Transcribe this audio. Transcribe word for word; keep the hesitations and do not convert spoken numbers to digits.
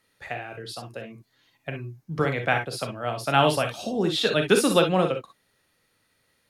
pad or something and bring it back to somewhere else. And I was like, holy shit, like this is like one of the